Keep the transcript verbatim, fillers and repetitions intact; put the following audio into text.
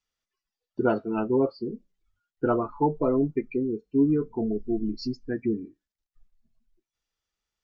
Tras graduarse, trabajó para un pequeño estudio como publicista junior.